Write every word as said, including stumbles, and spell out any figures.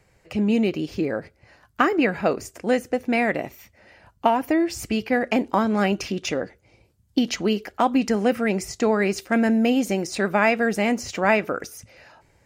community here. I'm your host, Lisbeth Meredith, author, speaker, and online teacher. Each week, I'll be delivering stories from amazing survivors and strivers,